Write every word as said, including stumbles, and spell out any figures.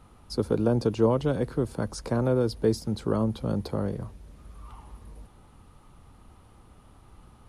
East of Atlanta, Georgia, Equifax Canada is based in Toronto, Ontario.